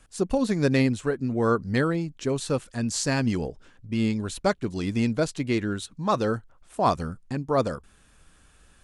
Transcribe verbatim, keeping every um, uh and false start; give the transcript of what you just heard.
Supposing the names written were Mary, Joseph, and Samuel, being respectively the investigator's mother, father, and brother.